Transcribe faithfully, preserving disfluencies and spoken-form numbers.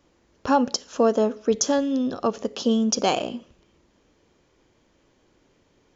pumped for the return of the king today.